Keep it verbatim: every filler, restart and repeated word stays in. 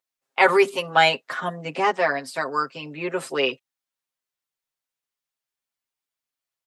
everything might come together and start working beautifully.